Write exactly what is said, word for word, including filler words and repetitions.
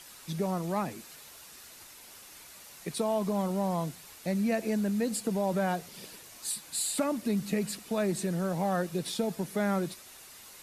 has gone right. It's all gone wrong. And yet, in the midst of all that, something takes place in her heart that's so profound. It's